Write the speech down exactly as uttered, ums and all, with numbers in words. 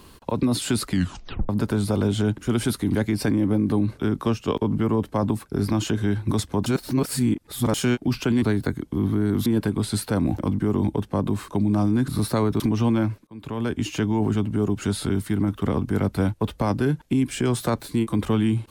Od nas wszystkich naprawdę też zależy przede wszystkim, w jakiej cenie będą koszty odbioru odpadów z naszych gospodarstw. No i znaczy uszczelnienie tutaj tak, tego systemu odbioru odpadów komunalnych. Zostały wzmożone kontrole i szczegółowość odbioru przez firmę, która odbiera te odpady i przy ostatniej kontroli